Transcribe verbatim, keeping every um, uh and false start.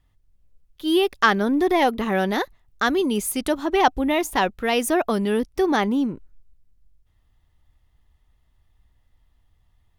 কি এক আনন্দদায়ক ধাৰণা! আমি নিশ্চিতভাৱে আপোনাৰ ছাৰপ্ৰাইজৰ অনুৰোধটো মানিম।